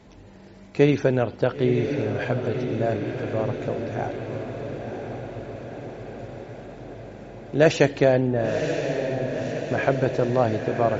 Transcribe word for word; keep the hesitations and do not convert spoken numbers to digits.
كيف نرتقي في محبة الله تبارك وتعالى؟ لا شك أن محبة الله تبارك